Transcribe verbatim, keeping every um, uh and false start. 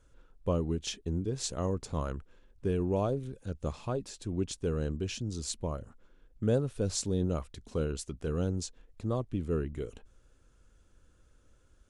by which, in this our time, they arrive at the height to which their ambitions aspire, manifestly enough declares that their ends cannot be very good.